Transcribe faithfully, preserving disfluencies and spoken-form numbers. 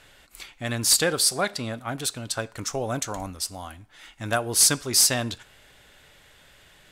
And instead of selecting it, I'm just going to type Control Enter on this line, and that will simply send